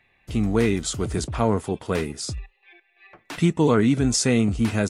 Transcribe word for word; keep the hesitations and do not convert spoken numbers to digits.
waves with his powerful plays. People are even saying he has